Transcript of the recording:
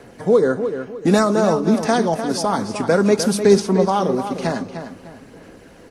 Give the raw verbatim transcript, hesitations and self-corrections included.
Hoyer, you now know, leave Tag off on the side, but you better make some space for Movado if you can.